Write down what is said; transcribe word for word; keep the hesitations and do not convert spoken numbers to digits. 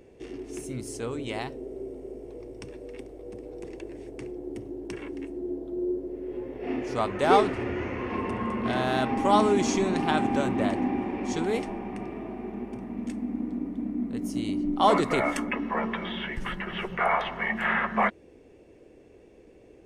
Seems so, yeah. Drop down. Uh, probably shouldn't have done that. Should we? Let's see. Audio tape.